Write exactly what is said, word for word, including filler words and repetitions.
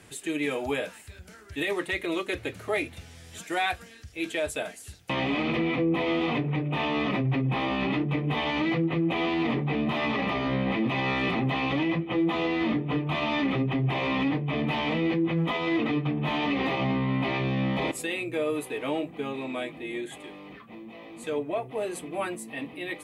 the studio with. Today we're taking a look at the Crate Strat H S S. The saying goes, they don't build them like they used to. So what was once an inexpensive